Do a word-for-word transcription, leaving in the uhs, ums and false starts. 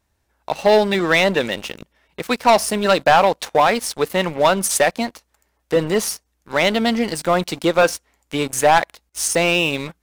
a whole new random engine. If we call simulate battle twice within one second, then this random engine is going to give us the exact same